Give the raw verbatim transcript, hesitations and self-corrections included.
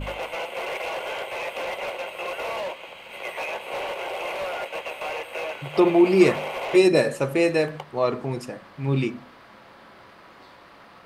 तो मूली है, सफेद है, सफेद है और पूंछ है, मूली।